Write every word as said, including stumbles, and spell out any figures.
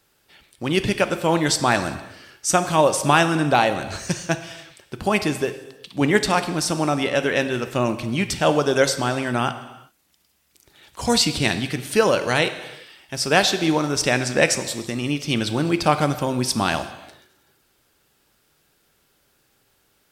When you pick up the phone, you're smiling. Some call it smiling and dialing. The point is that when you're talking with someone on the other end of the phone, can you tell whether they're smiling or not? Of course you can. You can feel it, right? And so that should be one of the standards of excellence within any team, is when we talk on the phone, we smile.